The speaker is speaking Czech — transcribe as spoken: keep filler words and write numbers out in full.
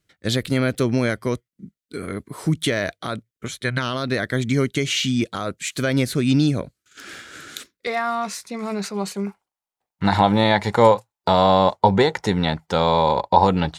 řekněme tomu, jako chutě a prostě nálady a každýho těší a štve něco jiného. Já s tímhle nesouhlasím. No hlavně jak jako uh, objektivně to ohodnotíš.